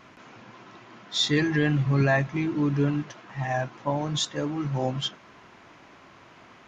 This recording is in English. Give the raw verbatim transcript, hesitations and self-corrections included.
Children who likely wouldn't have found stable homes.